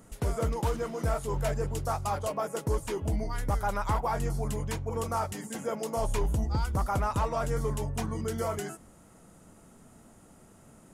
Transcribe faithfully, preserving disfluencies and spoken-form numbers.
Ezenu onye munya so kaje buta achobaze ko segumu makana agwa anyi fulu di pulu na bi size mu no sofu makana alo anyi lulu kulu millions